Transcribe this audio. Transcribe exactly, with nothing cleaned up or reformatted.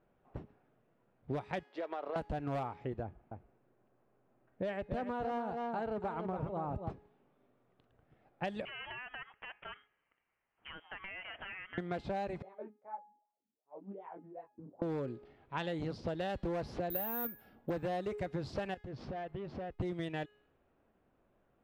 وحج مرة واحدة، اعتمر أربع مرات. من مشارف يقول عليه الصلاة والسلام: وذلك في السنة السادسة من